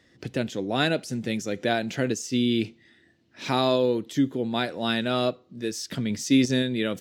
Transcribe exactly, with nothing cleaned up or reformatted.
potential lineups and things like that and try to see how Tuchel might line up this coming season. You know, if